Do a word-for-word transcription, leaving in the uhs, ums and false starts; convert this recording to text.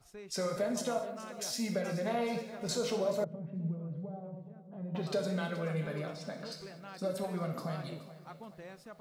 So if N stars C better than A, the social welfare function will as well, and it just doesn't matter what anybody else thinks. So that's what we want to claim.